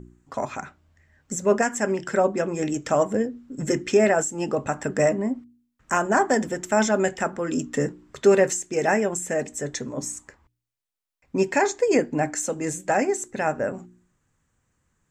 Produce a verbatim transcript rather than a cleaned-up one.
kocha. Wzbogaca mikrobiom jelitowy, wypiera z niego patogeny, a nawet wytwarza metabolity, które wspierają serce czy mózg. Nie każdy jednak sobie zdaje sprawę,